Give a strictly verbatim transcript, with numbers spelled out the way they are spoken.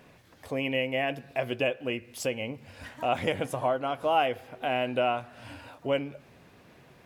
cleaning, and evidently singing. Uh, it's a hard knock life. And uh, when